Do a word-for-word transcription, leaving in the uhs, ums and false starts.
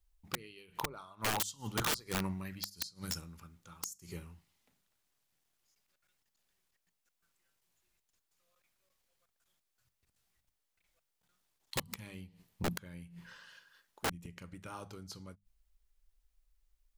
Pompei e Ercolano sono due cose che non ho mai visto e secondo me saranno fantastiche, no? Ok, ok. Quindi ti è capitato, insomma,